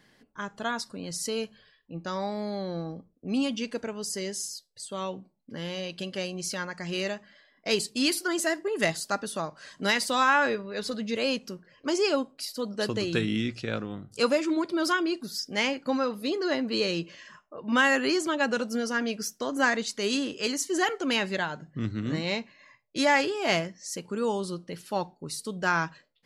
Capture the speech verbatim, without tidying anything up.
atrás, conhecer. Então, minha dica para vocês, pessoal, né, quem quer iniciar na carreira, é isso. E isso também serve para o inverso, tá, pessoal? Não é só, ah, eu, eu sou do direito, mas e eu que sou da sou T I? Sou do T I, quero... Eu vejo muito meus amigos, né? Como eu vim do M B A, a maioria esmagadora dos meus amigos, todos da área de T I, eles fizeram também a virada, uhum. né? E aí é ser curioso, ter foco, estudar,